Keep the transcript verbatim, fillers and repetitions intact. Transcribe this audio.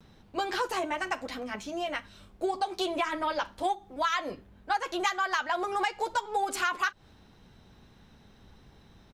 มึงเข้าใจไหมตั้งแต่กูทำงานที่นี่นะกูต้องกินยานอนหลับทุกวันนอกจากกินยานอนหลับแล้วมึงรู้ไหมกูต้องบูชาพระ